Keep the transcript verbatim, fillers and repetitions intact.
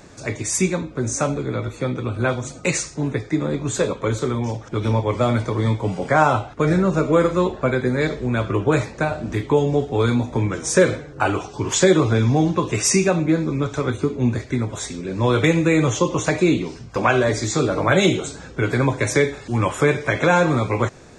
a que sigan pensando que la región de los lagos es un destino de cruceros. Por eso lo, hemos, lo que hemos acordado en esta reunión convocada, ponernos de acuerdo para tener una propuesta de cómo podemos convencer a los cruceros del mundo que sigan viendo en nuestra región un destino posible. No depende de nosotros aquello, tomar la decisión la toman ellos, pero tenemos que hacer una oferta clara, una propuesta